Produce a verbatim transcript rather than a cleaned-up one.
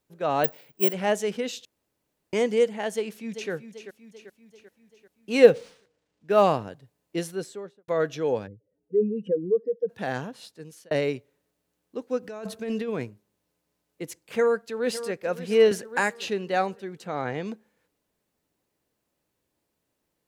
of God, it has a history and it has a future. If God is the source of our joy, then we can look at the past and say, look what God's been doing. It's characteristic of His action down through time.